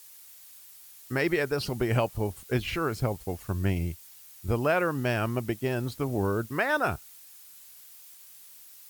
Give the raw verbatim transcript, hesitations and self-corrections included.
maybe this will be helpful. It sure is helpful for me. The letter mem begins the word manna.